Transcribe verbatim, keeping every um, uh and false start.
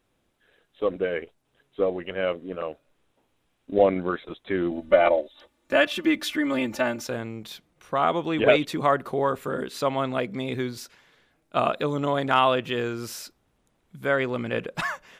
someday, so we can have, you know, one versus two battles. That should be extremely intense and probably yes. way too hardcore for someone like me whose uh, Illinois knowledge is very limited.